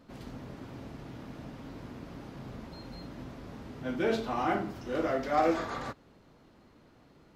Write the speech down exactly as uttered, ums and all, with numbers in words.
And this time, good, I got it